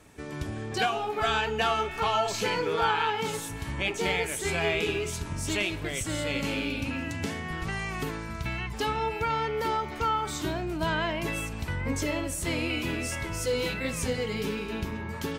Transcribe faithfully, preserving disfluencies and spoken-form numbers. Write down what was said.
Don't run no caution lights in Tennessee's secret city. Don't run no caution lights in Tennessee's secret city.